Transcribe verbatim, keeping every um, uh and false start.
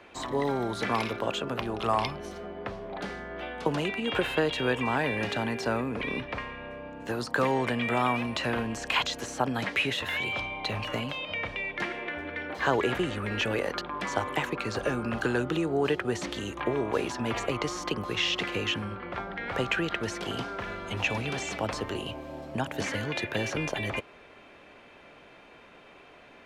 swirls around the bottom of your glass. Or maybe you prefer to admire it on its own. Those golden brown tones catch the sunlight beautifully, don't they? However you enjoy it, South Africa's own globally awarded whiskey always makes a distinguished occasion. Patriot Whiskey. Enjoy responsibly. Not for sale to persons under the